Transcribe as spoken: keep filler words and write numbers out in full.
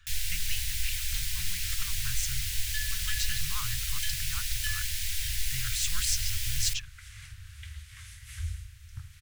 They lead the pupil away from a lesson with which his mind ought to be occupied. They are sources of mischief.